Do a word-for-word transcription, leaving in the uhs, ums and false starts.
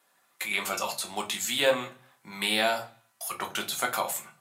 gegebenenfalls auch zu motivieren, mehr Produkte zu verkaufen.